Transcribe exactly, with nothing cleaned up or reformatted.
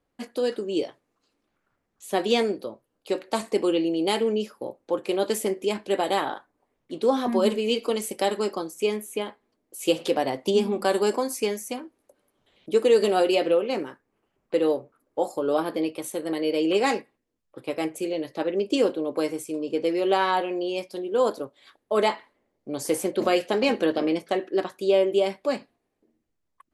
resto de tu vida, sabiendo que optaste por eliminar un hijo porque no te sentías preparada, y tú vas a poder Ujú, vivir con ese cargo de conciencia, si es que para ti es un ujú. cargo de conciencia, yo creo que no habría problema. Pero, ojo, lo vas a tener que hacer de manera ilegal, porque acá en Chile no está permitido. Tú no puedes decir ni que te violaron, ni esto, ni lo otro. Ahora, no sé si en tu país también, pero también está el- la pastilla del día después.